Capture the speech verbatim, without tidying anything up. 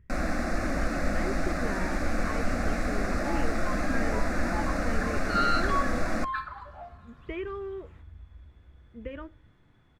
They don't, they don't